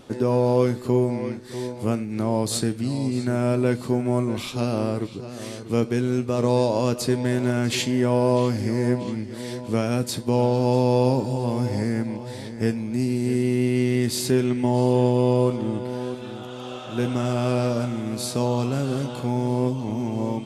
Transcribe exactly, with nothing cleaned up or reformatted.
أعدائكم والناصبين لكم الحرب وبالبراءة من أشياهم وأتباعهم إني سلم لمن سالمكم